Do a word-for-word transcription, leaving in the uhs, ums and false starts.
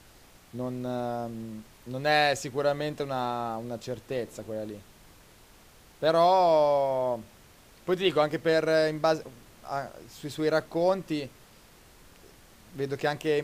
non, ehm, non è sicuramente una, una certezza quella lì. Però poi ti dico anche per in base a- sui suoi racconti vedo che anche